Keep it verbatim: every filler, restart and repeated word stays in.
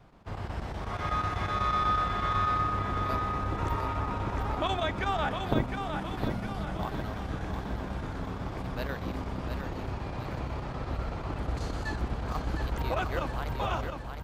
Oh my god! Oh my god! Oh my god! Better than you. Better than you. Better than you. What the fuck?